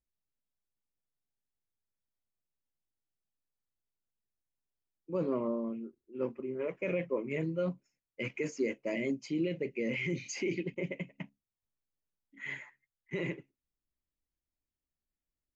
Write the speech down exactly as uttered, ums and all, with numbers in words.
Bueno, lo primero que recomiendo es que si estás en Chile, te quedes en Chile.